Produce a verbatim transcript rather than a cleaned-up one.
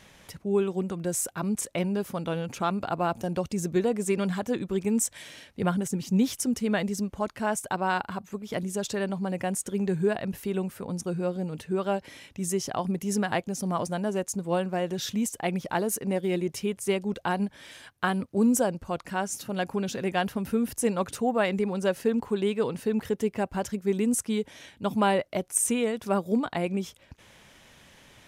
wohl rund um das Amtsende von Donald Trump, aber habe dann doch diese Bilder gesehen und hatte übrigens, wir machen das nämlich nicht zum Thema in diesem Podcast, aber habe wirklich an dieser Stelle nochmal eine ganz dringende Hörempfehlung für unsere Hörerinnen und Hörer, die sich auch mit diesem Ereignis nochmal auseinandersetzen wollen, weil das schließt eigentlich alles in der Realität sehr gut an, an unseren Podcast von Lakonisch Elegant vom fünfzehnten Oktober, in dem unser Filmkollege und Filmkritiker Patrick Wilinski nochmal erzählt, warum eigentlich